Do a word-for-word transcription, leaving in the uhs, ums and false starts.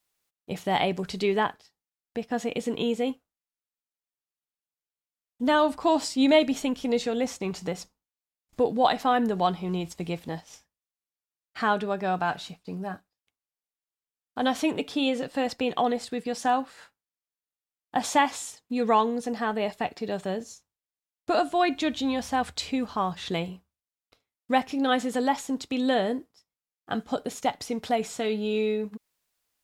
if they're able to do that, because it isn't easy. Now, of course, you may be thinking as you're listening to this, but what if I'm the one who needs forgiveness? How do I go about shifting that? And I think the key is at first being honest with yourself. Assess your wrongs and how they affected others, but avoid judging yourself too harshly. Recognise there's a lesson to be learnt and put the steps in place so you